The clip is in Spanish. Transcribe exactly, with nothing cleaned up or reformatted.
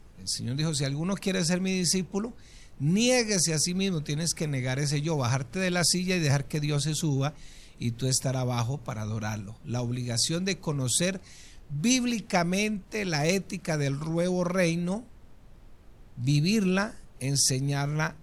El Señor dijo, si alguno quiere ser mi discípulo, niéguese a sí mismo, tienes que negar ese yo, bajarte de la silla y dejar que Dios se suba y tú estar abajo para adorarlo. La obligación de conocer bíblicamente la ética del nuevo reino, vivirla, enseñarla